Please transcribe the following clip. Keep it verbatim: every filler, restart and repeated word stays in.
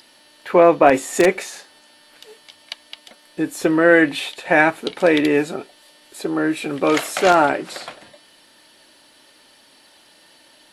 twelve by six. It's submerged, half the plate is submerged on both sides.